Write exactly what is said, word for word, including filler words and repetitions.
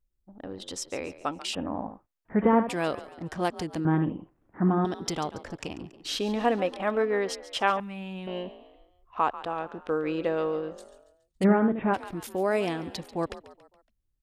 It was just very functional. Her dad drove and collected the money. Her mom did all the cooking. She knew how to make hamburgers, chow mein, hot dogs, burritos. They were on the truck from four a.m. to four p.m.